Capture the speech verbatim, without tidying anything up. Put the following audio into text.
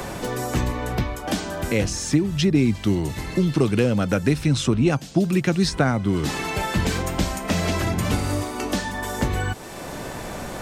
É seu direito. Um programa da Defensoria Pública do Estado.